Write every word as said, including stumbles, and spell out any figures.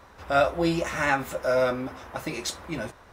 Uh, we have, um, I think, you know,